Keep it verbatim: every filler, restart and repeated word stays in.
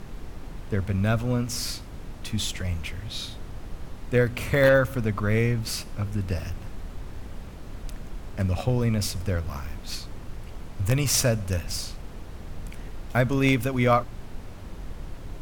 their benevolence to strangers, their care for the graves of the dead, and the holiness of their lives. And then he said this, I believe that we ought